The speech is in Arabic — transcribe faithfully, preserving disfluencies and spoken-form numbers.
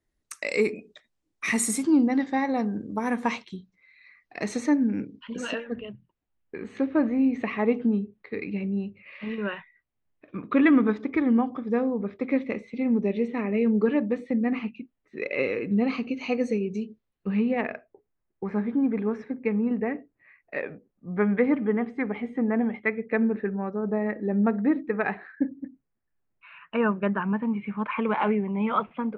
إيه، حسستني ان انا فعلا بعرف احكي اساسا. حلوة قوي الصفة بجد. الصفة دي سحرتني ك- يعني ايوه. كل ما بفتكر الموقف ده وبفتكر تأثير المدرسة عليا، مجرد بس ان انا حكيت آه، ان انا حكيت حاجة زي دي وهي وصفتني بالوصف الجميل ده، آه، بنبهر بنفسي وبحس ان انا محتاجة اكمل في الموضوع ده لما كبرت بقى. ايوه بجد، عامة دي صفات حلوة قوي، وان هي اصلا